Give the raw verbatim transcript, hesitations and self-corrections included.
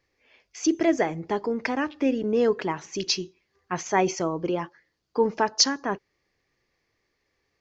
Si presenta con caratteri neoclassici, assai sobria, con facciata